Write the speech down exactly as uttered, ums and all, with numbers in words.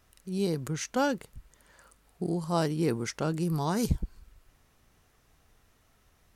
Gebursdag. Hun har gebursdag i mai.